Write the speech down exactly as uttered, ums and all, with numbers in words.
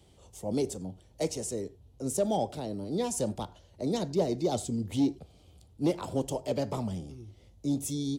from it no e che say nsema o kan no nya sempa enya de idea asumdwe ne ahoto ebeba man nti